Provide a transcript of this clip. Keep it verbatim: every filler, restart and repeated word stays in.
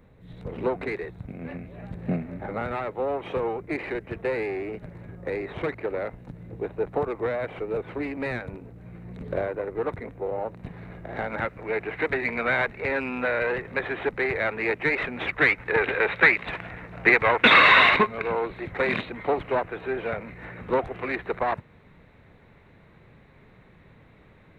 located. Mm-hmm. And then I've also issued today a circular with the photographs of the three men uh, that we're looking for, and have, we're distributing that in uh, Mississippi and the adjacent straight, uh, states. Be about five of those be placed in post offices and local police departments.